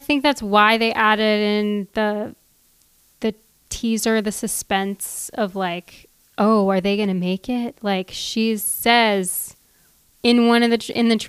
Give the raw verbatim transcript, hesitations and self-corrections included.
think that's why they added in the the teaser, the suspense of like, oh, are they going to make it? Like she says in one of the in the